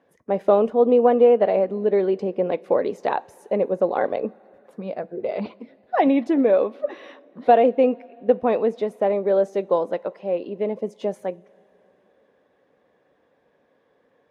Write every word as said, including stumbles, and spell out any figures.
My phone told me one day that I had literally taken like forty steps, and it was alarming. It's me every day. I need to move. But I think the point was just setting realistic goals. Like, okay, even if it's just like